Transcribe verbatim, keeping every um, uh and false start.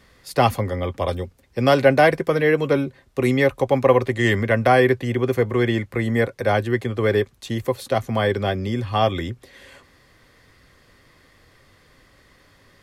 Staff അംഗങ്ങൾ പറഞ്ഞു. എന്നാൽ രണ്ടായിരത്തി പതിനേഴ് മുതൽ പ്രീമിയർക്കൊപ്പം പ്രവർത്തിക്കുകയും രണ്ടായിരത്തി ഇരുപത് ഫെബ്രുവരിയിൽ premier രാജിവെക്കുന്നതുവരെ chief of സ്റ്റാഫുമായിരുന്ന Neil Harley